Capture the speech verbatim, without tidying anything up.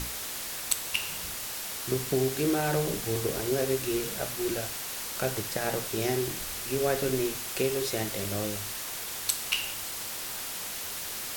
Lupur gimaro buto anywogigi abula ka gicato pien giwaco ni kelo cente loyo.